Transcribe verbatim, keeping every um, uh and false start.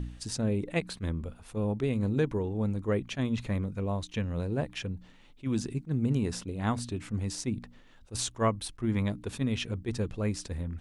to say ex-member for being a Liberal when the great change came at the last general election, he was ignominiously ousted from his seat, the scrubs proving at the finish a bitter place to him.